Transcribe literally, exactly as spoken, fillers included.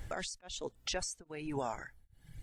are special just the way you are.